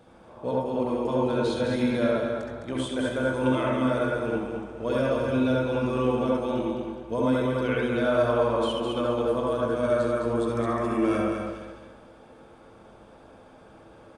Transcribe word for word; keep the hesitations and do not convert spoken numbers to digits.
وقولوا قولا سديدا يصلح لكم أعمالكم ويغفر لكم ذنوبكم ومن يطع الله ورسوله فقد فاز فوزا عظيما.